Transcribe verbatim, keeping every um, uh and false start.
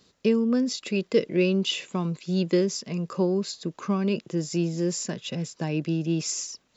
ailments treated range from fevers and colds to chronic diseases such as diabetes